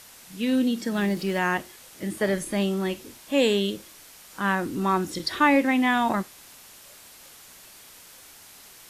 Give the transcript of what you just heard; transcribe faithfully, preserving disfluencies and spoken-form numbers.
You need to learn to do that instead of saying like, hey, uh, mom's too tired right now, or